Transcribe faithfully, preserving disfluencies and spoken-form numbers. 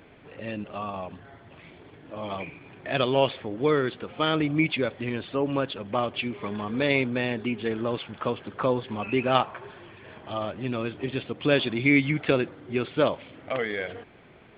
and um, um, at a loss for words to finally meet you after hearing so much about you from my main man, D J Los from Coast to Coast, my big Ock. Uh, you know, it's, it's just a pleasure to hear you tell it yourself. Oh, yeah.